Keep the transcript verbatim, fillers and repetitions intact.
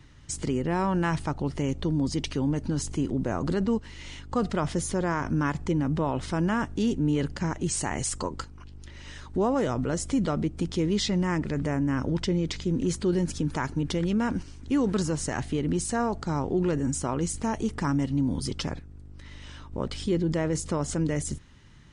Magistrirao na Fakultetu muzičke umetnosti u Beogradu kod profesora Martina Bolfana i Mirka Isajskog. U ovoj oblasti dobitnik je više nagrada na učeničkim i studentskim takmičenjima i ubrzo se afirmisao kao ugledan solista i kamerni muzičar. Od hiljadu devetsto osamdeset